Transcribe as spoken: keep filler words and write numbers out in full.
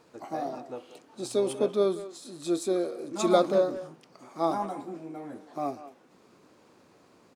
हाँ मतलब जैसे उसको तो जैसे चिल्लाता है हाँ हाँ